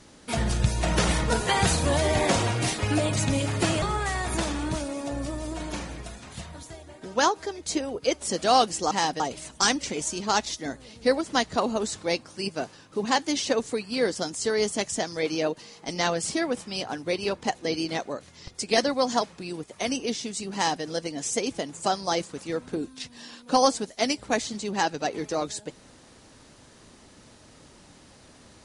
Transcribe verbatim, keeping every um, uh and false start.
Welcome to It's a Dog's Life. I'm Tracy Hotchner, here with my co-host Greg Cleva, who had this show for years on Sirius X M Radio and now is here with me on Radio Pet Lady Network. Together we'll help you with any issues you have in living a safe and fun life with your pooch. Call us with any questions you have about your dog's behavior.